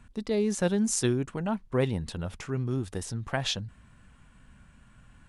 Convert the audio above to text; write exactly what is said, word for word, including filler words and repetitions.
The days that ensued were not brilliant enough to remove this impression.